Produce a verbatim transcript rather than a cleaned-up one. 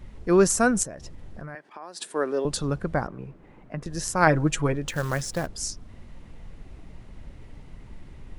It was sunset, and I paused for a little to look about me, and to decide which way to turn my steps.